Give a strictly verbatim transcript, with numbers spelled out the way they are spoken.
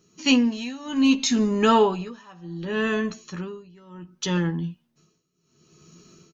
Everything you need to know you have learned through your journey.